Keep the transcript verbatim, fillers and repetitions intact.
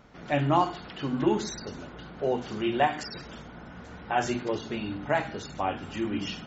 and not to loosen it or to relax it, as it was being practiced by the Jewish